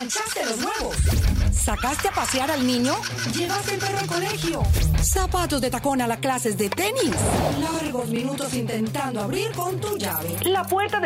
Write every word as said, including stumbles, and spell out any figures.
Manchaste los huevos. ¿Sacaste a pasear al niño? ¿Llevaste el perro al colegio? Zapatos de tacón a las clases de tenis. Largos minutos intentando abrir con tu llave la puerta de